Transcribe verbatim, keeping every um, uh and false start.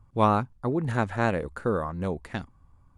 Well, I wouldn't have had it occur on no account.